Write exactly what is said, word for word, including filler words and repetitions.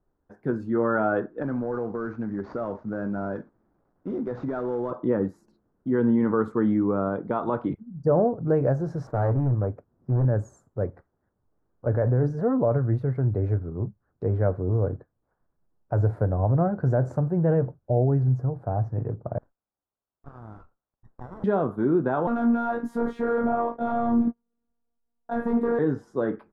because you're uh, an immortal version of yourself, then uh, yeah, I guess you got a little lucky. Yeah, you're in the universe where you uh, got lucky. Don't, like, as a society, and like even as like like I, there's there a lot of research on deja vu, deja vu, like as a phenomenon, because that's something that I've always been so fascinated by. Uh, deja vu, that one I'm not so sure about. Um, I think there is like